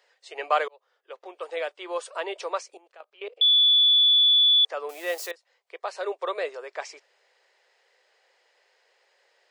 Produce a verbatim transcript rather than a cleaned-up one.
Sin embargo, los puntos negativos han hecho más hincapié en estadounidenses que pasan un promedio de casi